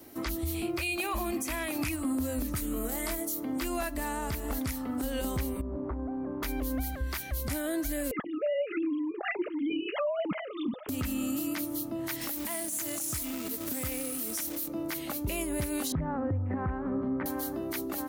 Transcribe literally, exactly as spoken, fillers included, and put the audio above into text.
In your own time, you will do it. You are God alone. Don't look deep. Answers to the prayers, it will surely come.